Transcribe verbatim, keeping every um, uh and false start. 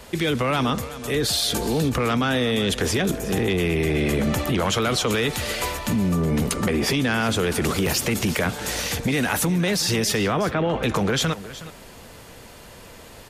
El programa es un programa especial eh, y vamos a hablar sobre mmm, medicina, sobre cirugía estética. Miren, hace un mes se, se llevaba a cabo el Congreso